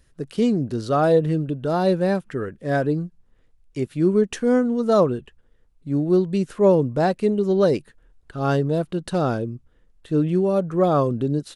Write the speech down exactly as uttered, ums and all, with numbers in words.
The king desired him to dive after it, adding, "If you return without it, you will be thrown back into the lake time after time till you are drowned in its